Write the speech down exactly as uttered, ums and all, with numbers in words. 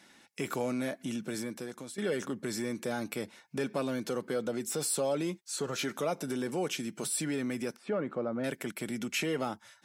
e con il Presidente del Consiglio e il Presidente anche del Parlamento Europeo David Sassoli. Sono circolate delle voci di possibili mediazioni con la Merkel che riduceva